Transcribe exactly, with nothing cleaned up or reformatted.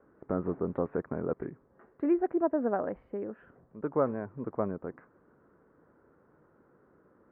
spędzę ten czas jak najlepiej. Czyli zaklimatyzowałeś się już? Dokładnie, dokładnie tak.